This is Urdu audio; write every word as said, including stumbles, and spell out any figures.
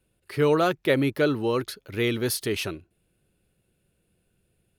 Khewra chemical works railway station